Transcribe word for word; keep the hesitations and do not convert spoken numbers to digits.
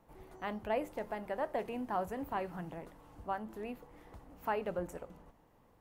and price చెప్పాను కదా thirteen thousand five hundred one three five double zero